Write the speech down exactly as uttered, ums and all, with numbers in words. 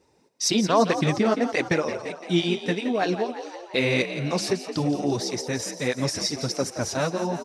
Sí, no, definitivamente, pero y te digo algo, eh, no sé tú si estés, eh, no sé si tú estás casado